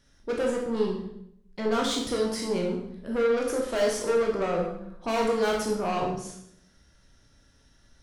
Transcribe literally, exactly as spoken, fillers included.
What does it mean?" And now she turned to him, her little face all aglow, holding out her arms.